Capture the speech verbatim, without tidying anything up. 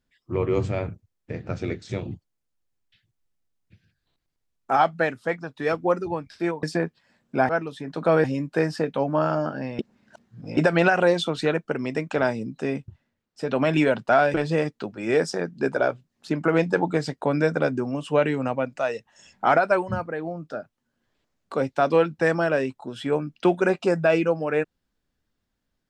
gloriosa de esta selección. Ah, perfecto, estoy de acuerdo contigo. Ese, la, lo siento que a veces la gente se toma, eh, y también las redes sociales permiten que la gente se tome libertades, a veces estupideces, detrás, simplemente porque se esconde detrás de un usuario y una pantalla. Ahora te hago una pregunta. Está todo el tema de la discusión. ¿Tú crees que Dairo Moreno